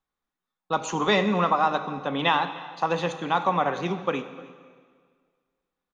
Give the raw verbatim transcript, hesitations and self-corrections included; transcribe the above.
L'absorbent, una vegada contaminat, s'ha de gestionar com a residu perillós.